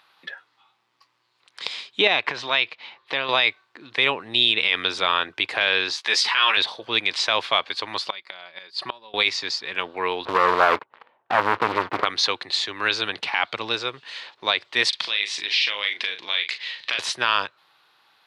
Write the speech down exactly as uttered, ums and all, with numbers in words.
Yeah, because like they're like they don't need Amazon because this town is holding itself up. It's almost like a, a small oasis in a world where like everything has become so consumerism and capitalism. Like this place is showing that like that's not